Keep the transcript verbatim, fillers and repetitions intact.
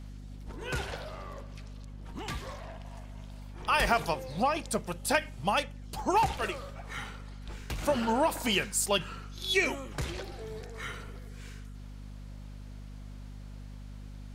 I have a right to protect my property from ruffians like you!